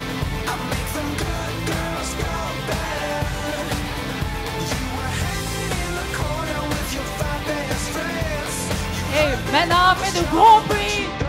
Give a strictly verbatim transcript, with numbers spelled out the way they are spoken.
Et maintenant, fait de gros bruit.